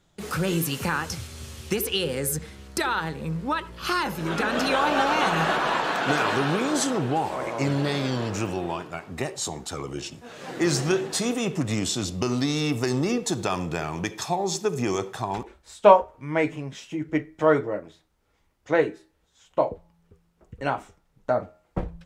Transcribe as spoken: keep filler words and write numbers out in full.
Crazy cut. This is... Darling, what have you done to your hair? Now, the reason why inane drivel like that gets on television is that T V producers believe they need to dumb down because the viewer can't... Stop making stupid programmes. Please, stop. Enough. Done.